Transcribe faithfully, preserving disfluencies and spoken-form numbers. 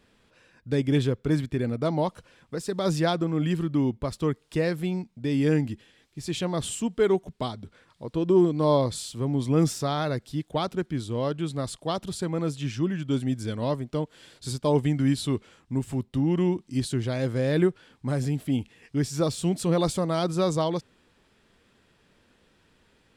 da Igreja Presbiteriana da Moca, vai ser baseado no livro do pastor Kevin DeYoung, que se chama Super Ocupado. Ao todo, nós vamos lançar aqui quatro episódios nas quatro semanas de julho de dois mil e dezenove. Então, se você está ouvindo isso no futuro, isso já é velho, mas enfim, esses assuntos são relacionados às aulas